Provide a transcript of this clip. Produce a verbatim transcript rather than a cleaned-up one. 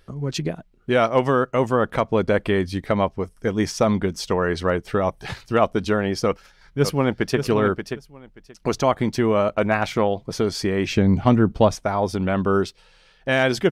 what you got? Yeah, over over a couple of decades, you come up with at least some good stories, right, throughout throughout the journey. So this one in particular, this one in, this one in particular was talking to a, a national association, one hundred plus thousand members. And it's good